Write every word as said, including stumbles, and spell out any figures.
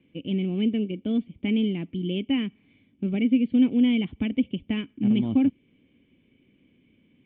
en el momento en que todos están en la pileta, me parece que es una, una de las partes que está Hermoso. mejor